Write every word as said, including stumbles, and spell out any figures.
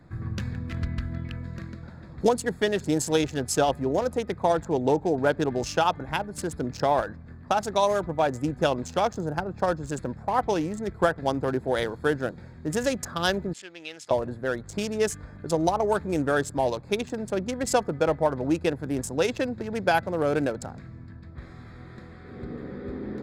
Once you're finished the installation itself, you'll want to take the car to a local reputable shop and have the system charged. Classic Auto provides detailed instructions on how to charge the system properly using the correct one thirty-four A refrigerant. This is a time-consuming install. It is very tedious. There's a lot of working in very small locations, so give yourself the better part of a weekend for the installation, but you'll be back on the road in no time.